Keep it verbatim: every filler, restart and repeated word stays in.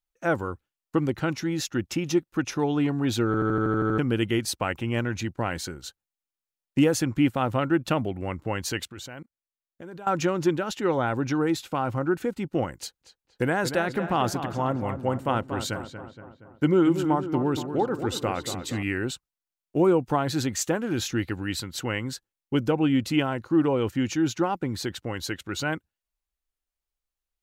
ever from the country's Strategic Petroleum Reserve to mitigate spiking energy prices. The S and P five hundred tumbled one point six percent, and the Dow Jones Industrial Average erased five hundred fifty points. The NASDAQ Composite declined one point five percent. The moves marked the worst quarter for stocks in two years. Oil prices extended a streak of recent swings, with W T I crude oil futures dropping six point six percent